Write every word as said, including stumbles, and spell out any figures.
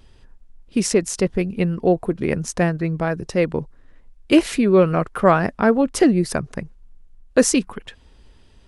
he said, stepping in awkwardly and standing by the table. "If you will not cry, I will tell you something. A secret."